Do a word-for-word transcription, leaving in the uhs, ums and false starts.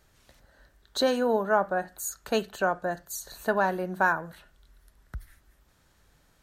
J O Roberts, Kate Roberts, Llywelyn Fawr.